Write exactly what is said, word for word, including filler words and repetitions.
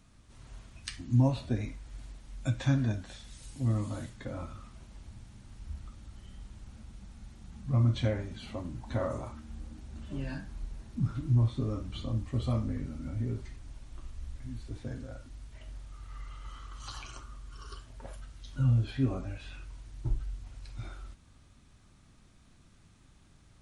most of the attendants were like uh, brahmacharis from Kerala. Yeah. Most of them, some for some reason, he was. He used to say that. Oh, there's a few others.